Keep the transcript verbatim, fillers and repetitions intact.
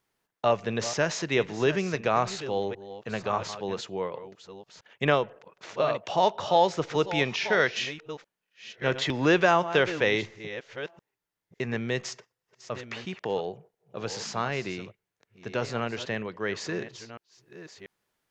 of the necessity of living the gospel in a gospelless world. You know, uh, Paul calls the Philippian church, you know, to live out their faith in the midst of people, of a society that doesn't understand what grace is.